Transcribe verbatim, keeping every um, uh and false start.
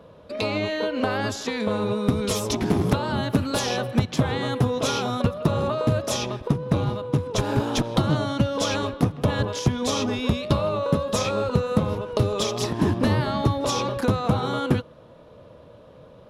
In my shoes, life had left me trampled underfoot, underwhelmed, perpetually overlooked. Now I walk a hundred